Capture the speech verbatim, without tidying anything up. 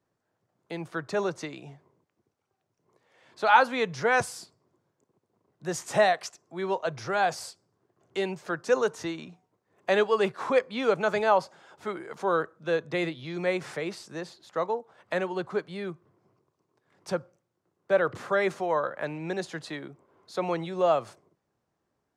infertility. So as we address this text, we will address infertility, and it will equip you, if nothing else, for, for the day that you may face this struggle, and it will equip you to better pray for and minister to someone you love